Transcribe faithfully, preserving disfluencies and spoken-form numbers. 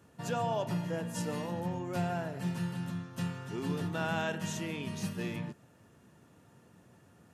door, but that's alright. Who am I to change things?